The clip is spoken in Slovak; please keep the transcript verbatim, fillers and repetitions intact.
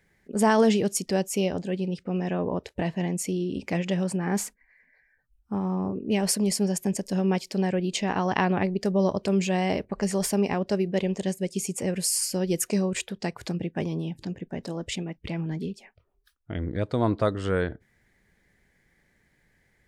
Záleží od situácie, od rodinných pomerov, od preferencií každého z nás. Ja osobne som zastanca toho mať to na rodiča, ale áno, ak by to bolo o tom, že pokazilo sa mi auto, vyberiem teraz dvetisíc eur z detského účtu, tak v tom prípade nie. V tom prípade to lepšie mať priamo na dieťa. Ja to mám tak, že